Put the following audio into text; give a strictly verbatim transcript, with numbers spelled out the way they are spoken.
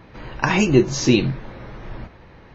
I hated to see him.